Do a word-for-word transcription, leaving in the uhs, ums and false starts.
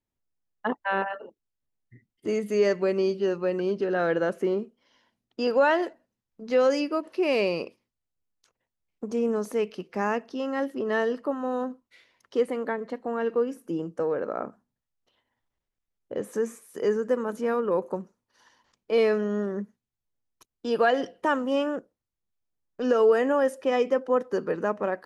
Ajá. Sí, sí, es buenillo, es buenillo, la verdad, sí. Igual, yo digo que, y no sé, que cada quien al final como que se engancha con algo distinto, ¿verdad? Eso es, eso es demasiado loco. Em, Igual también lo bueno es que hay deportes, ¿verdad? Para